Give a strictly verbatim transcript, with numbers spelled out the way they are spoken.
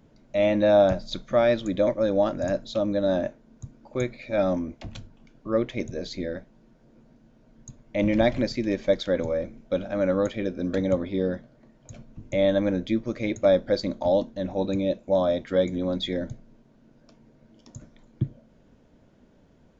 And uh, surprise, we don't really want that, so I'm gonna quick um, rotate this here. And you're not gonna see the effects right away, but I'm gonna rotate it, then bring it over here. And I'm gonna duplicate by pressing Alt and holding it while I drag new ones here.